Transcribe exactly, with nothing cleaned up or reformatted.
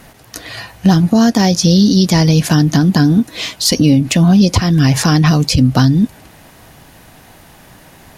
南瓜帶子、意大利飯等等，食完仲可以嘆埋飯後甜品